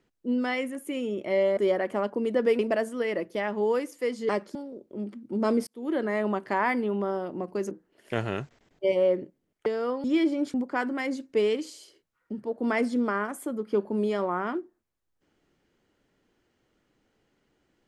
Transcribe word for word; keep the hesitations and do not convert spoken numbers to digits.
Mas assim, eh, era aquela comida bem brasileira, que é arroz, feijão aqui um uma mistura, né, uma carne, uma uma coisa Aham. eh, então e a gente um bocado mais de peixe, um pouco mais de massa do que eu comia lá.